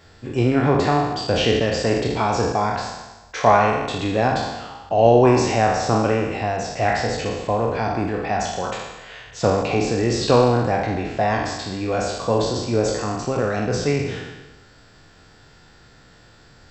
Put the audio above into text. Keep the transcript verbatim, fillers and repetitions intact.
in your hotel, especially if they have safe deposit box, try to do that. Always have somebody has access to a photocopy of your passport. So in case it is stolen, that can be faxed to the U S closest U S consulate or embassy.